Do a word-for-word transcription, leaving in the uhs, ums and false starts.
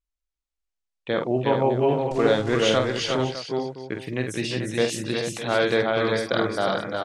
Der obere Hof oder Wirtschaftshof befindet sich im westlichen Teil der Klosteranlage.